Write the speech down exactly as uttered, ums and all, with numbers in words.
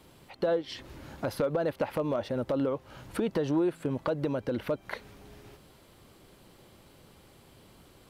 يحتاج الثعبان يفتح فمه عشان يطلعه. في تجويف في مقدمة الفك